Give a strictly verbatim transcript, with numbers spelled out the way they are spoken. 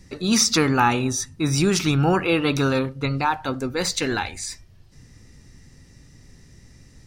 The easterlies is usually more irregular than that of the westerlies.